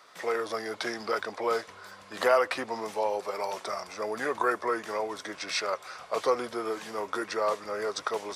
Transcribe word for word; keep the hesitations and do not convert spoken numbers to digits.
players on your team that can play, you got to keep them involved at all times. You know, when you're a great player, you can always get your shot. I thought he did a you know good job. You know, he has a couple of